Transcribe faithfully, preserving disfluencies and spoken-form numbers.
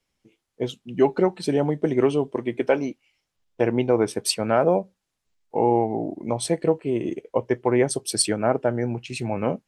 Es, yo creo que sería muy peligroso porque qué tal y termino decepcionado o no sé, creo que o te podrías obsesionar también muchísimo, ¿no?